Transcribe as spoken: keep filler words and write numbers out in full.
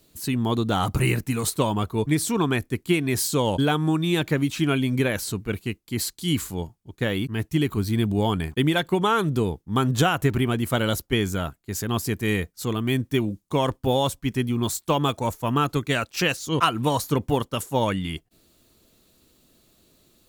in modo da aprirti lo stomaco. Nessuno mette, che ne so, l'ammoniaca vicino all'ingresso perché che schifo, ok? Metti le cosine buone. E mi raccomando, mangiate prima di fare la spesa, che se no siete solamente un corpo ospite di uno stomaco affamato che ha accesso al vostro portafogli.